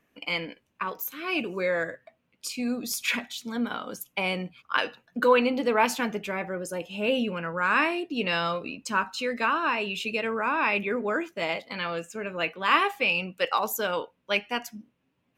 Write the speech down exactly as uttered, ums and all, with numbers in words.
and outside were two stretch limos. And I, going into the restaurant, the driver was like, hey, you want a ride? You know, you talk to your guy, you should get a ride. You're worth it. And I was sort of like laughing, but also like, that's